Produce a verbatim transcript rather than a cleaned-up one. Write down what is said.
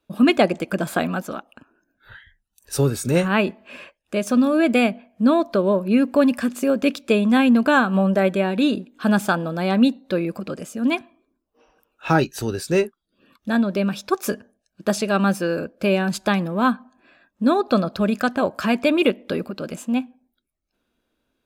褒めてあげてください、まずは。そうですね。はい。で、その上で、ノートを有効に活用できていないのが問題であり、花さんの悩みということですよね。はい、そうですね。なので、まあ、一つ、私がまず提案したいのは、ノートの取り方を変えてみるということですね。